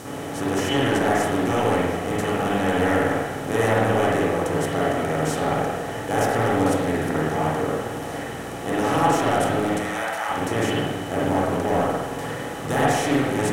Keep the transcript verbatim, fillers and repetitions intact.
So the ship is actually going into an unknown area. They have no idea what to expect on the other side. That's kind of what's made it very popular. In the hot shots, when you have competition at Marco Park, that chute is